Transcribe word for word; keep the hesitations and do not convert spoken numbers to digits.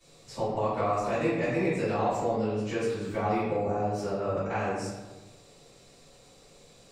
this whole podcast. I think I think it's an art form that is just as valuable as uh, as